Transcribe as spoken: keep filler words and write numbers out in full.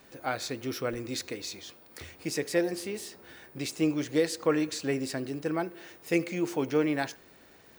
as usual in these cases. His Excellencies, distinguished guests, colleagues, ladies and gentlemen, thank you for joining us.